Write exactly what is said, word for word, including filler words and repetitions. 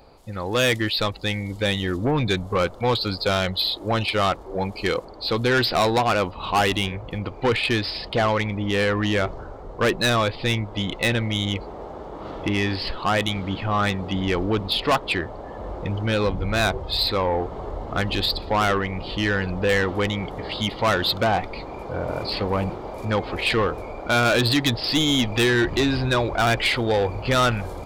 in a leg or something, then you're wounded, but most of the times one shot won't kill. So there's a lot of hiding in the bushes, scouting the area. Right now I think the enemy is hiding behind the uh, wooden structure in the middle of the map, so I'm just firing here and there, waiting if he fires back, uh, so I know for sure. Uh, as you can see, there is no actual gun